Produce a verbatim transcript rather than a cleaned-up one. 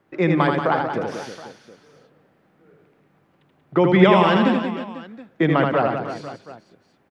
in my practice. Go beyond in my practice.